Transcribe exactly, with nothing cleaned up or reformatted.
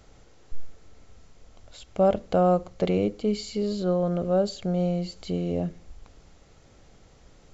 спартак третий сезон возмездие